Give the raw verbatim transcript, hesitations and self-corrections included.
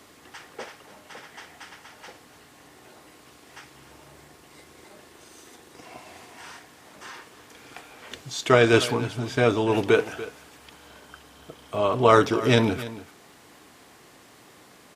Let's try this one. This has a little bit uh, larger end.